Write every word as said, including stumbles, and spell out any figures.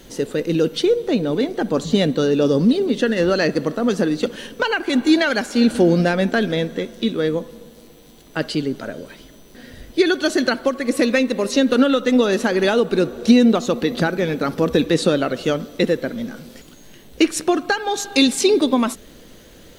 Se fue el ochenta y noventa por ciento de los dos mil millones de dólares que aportamos el servicio van a Argentina, Brasil fundamentalmente, y luego a Chile y Paraguay. Y el otro es el transporte, que es el veinte por ciento, no lo tengo desagregado, pero tiendo a sospechar que en el transporte el peso de la región es determinante. Exportamos el cinco coma